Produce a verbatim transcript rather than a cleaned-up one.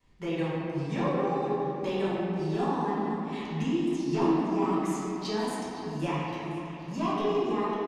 They don't yawn, they don't yawn. These yak yaks just yak. Yakety yak.